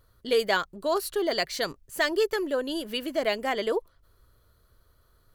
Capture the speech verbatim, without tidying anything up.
లేదా గోష్ఠుల లక్ష్యం సంగీతంలోని వివిధ రంగాలలో